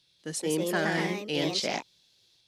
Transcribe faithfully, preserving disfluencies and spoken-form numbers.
the same, the same time, time and chat.